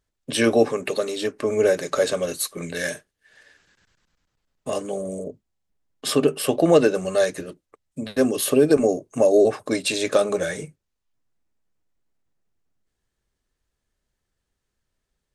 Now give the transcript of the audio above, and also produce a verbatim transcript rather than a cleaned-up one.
じゅうごふんとかにじゅっぷんぐらいで会社まで着くんで、あの、それ、そこまででもないけど、でもそれでも、まあ往復いちじかんぐらい。